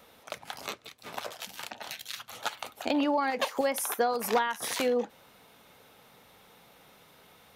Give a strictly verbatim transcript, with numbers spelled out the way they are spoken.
And you want to twist those last two